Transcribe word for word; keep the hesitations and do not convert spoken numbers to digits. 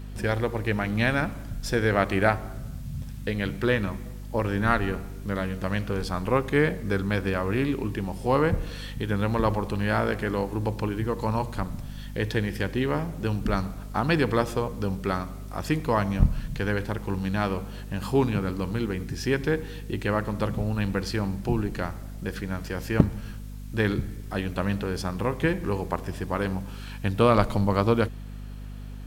porque mañana se debatirá en el pleno ordinario del Ayuntamiento de San Roque del mes de abril, último jueves, y tendremos la oportunidad de que los grupos políticos conozcan esta iniciativa de un plan a medio plazo, de un plan a cinco años, que debe estar culminado en junio del dos mil veintisiete y que va a contar con una inversión pública de financiación del Ayuntamiento de San Roque. Luego participaremos en todas las convocatorias.